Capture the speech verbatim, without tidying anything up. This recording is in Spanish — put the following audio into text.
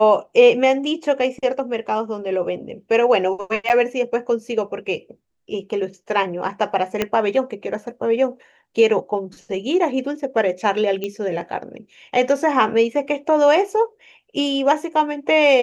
eh, me han dicho que hay ciertos mercados donde lo venden, pero bueno, voy a ver si después consigo porque y que lo extraño, hasta para hacer el pabellón, que quiero hacer pabellón, quiero conseguir ají dulce para echarle al guiso de la carne. Entonces, ah, me dice que es todo eso y básicamente